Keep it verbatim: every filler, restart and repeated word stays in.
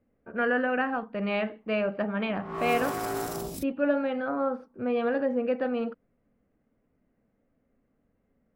no lo logras obtener de otras maneras, pero sí por lo menos me llama la atención que también